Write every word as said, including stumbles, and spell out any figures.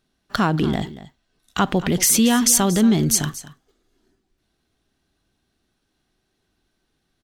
cabile, apoplexia sau demența.